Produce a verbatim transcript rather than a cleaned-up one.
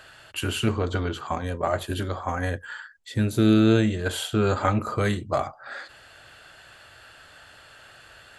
只适合这个行业吧，而且这个行业薪资也是还可以吧。